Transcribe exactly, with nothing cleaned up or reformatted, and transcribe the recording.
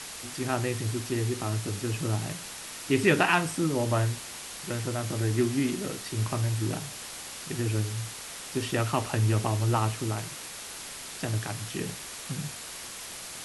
其他内心世界去把人拯救出来，也是有在暗示我们人生当中的忧郁的情况样子啊。有些人就需要靠朋友把我们拉出来，这样的感觉。嗯。